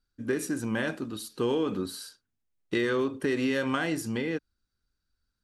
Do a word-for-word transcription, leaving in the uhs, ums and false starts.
Desses métodos todos, eu teria mais medo